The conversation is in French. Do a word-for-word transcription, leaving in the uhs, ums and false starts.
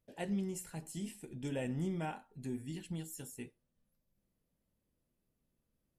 administratif de la gmina de Wyśmierzyce.